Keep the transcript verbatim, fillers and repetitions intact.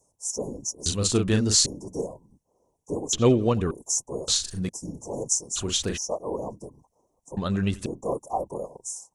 Stanzas must have been the same to them. There was no wonder expressed in the keen glances which they shot around them from underneath their dark eyebrows.